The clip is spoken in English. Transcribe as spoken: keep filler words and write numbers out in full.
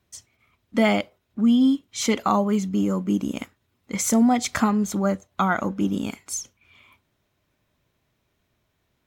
that we should always be obedient. There's so much comes with our obedience.